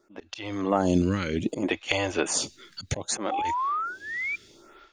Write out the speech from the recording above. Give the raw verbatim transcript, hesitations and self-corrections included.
The Jim Lane Road into Kansas, approximately